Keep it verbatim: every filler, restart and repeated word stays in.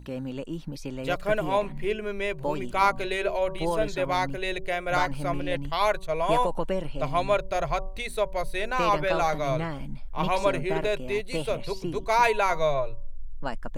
जखन हम फिल्म में भूमिकाक लेल ऑडिशन देबाक लेल कैमराक सामने ठाढ़ छलहुँ तऽ हमर तरहत्थी सँ पसेना आबय लागल आ हमर हृदय तेजी सँ धुकधुकाय लागल।